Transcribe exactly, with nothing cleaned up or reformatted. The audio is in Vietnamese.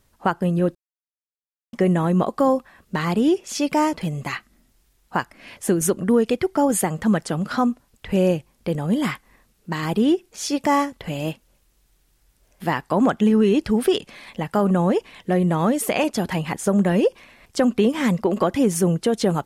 hoặc nhột. Cứ nói mỗi câu 말이 씨가 된다. Hoặc sử dụng đuôi kết thúc câu dạng thân mật trống không, thuê để nói là 말이 씨가 돼. Và có một lưu ý thú vị là câu nói, lời nói sẽ trở thành hạt giống đấy. Trong tiếng Hàn cũng có thể dùng cho trường hợp